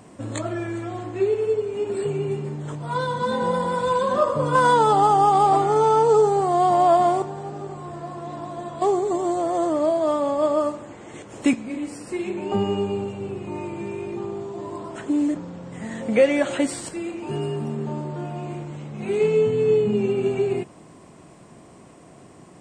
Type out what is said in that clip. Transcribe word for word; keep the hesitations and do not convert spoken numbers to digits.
قال يحس